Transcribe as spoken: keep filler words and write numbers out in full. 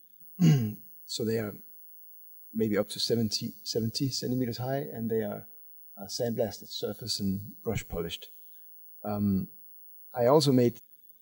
So they are maybe up to seventy, seventy centimeters high, and they are uh, sandblasted surface and brush polished. Um, I also made